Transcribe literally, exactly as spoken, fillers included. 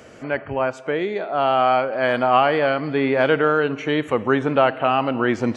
Nick Gillespie, uh, and I am the editor-in-chief of Reason dot com and Reason